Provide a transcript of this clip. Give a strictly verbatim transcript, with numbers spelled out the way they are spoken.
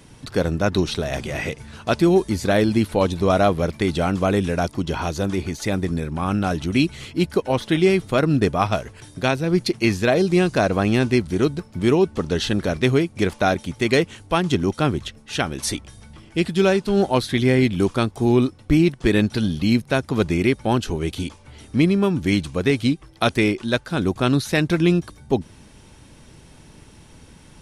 ਕਰਨ ਦਾ ਦੋਸ਼ ਲਾਇਆ ਗਿਆ ਹੈ ਅਤੇ ਉਹ ਇਜ਼ਰਾਈਲ ਦੀ ਫੌਜ ਦੁਆਰਾ ਵਰਤੇ ਜਾਣ ਵਾਲੇ ਲੜਾਕੂ ਜਹਾਜ਼ਾਂ ਦੇ ਹਿੱਸਿਆਂ ਦੇ ਨਿਰਮਾਣ ਨਾਲ ਜੁੜੀ ਇੱਕ ਆਸਟ੍ਰੇਲੀਆਈ ਫਰਮ ਦੇ ਬਾਹਰ ਗਾਜ਼ਾ ਵਿੱਚ ਇਜ਼ਰਾਈਲ ਦੀਆਂ ਕਾਰਵਾਈਆਂ ਦੇ ਵਿਰੁੱਧ ਵਿਰੋਧ ਪ੍ਰਦਰਸ਼ਨ ਕਰਦੇ ਹੋਏ ਗ੍ਰਿਫਤਾਰ ਕੀਤੇ ਗਏ ਪੰਜ ਲੋਕਾਂ ਵਿੱਚ ਸ਼ਾਮਿਲ ਸੀ। ਇੱਕ ਜੁਲਾਈ ਤੋਂ ਆਸਟ੍ਰੇਲੀਆਈ ਲੋਕਾਂ ਕੋਲ ਪੇਡ ਪੈਰੈਂਟਲ ਲੀਵ ਤੱਕ ਵਧੇਰੇ ਪਹੁੰਚ ਹੋਵੇਗੀ, ਮਿਨੀਮਮ ਵੇਜ ਵਧੇਗੀ ਅਤੇ ਲੱਖਾਂ ਲੋਕਾਂ ਨੂੰ ਸੈਂਟਰਲਿੰਕ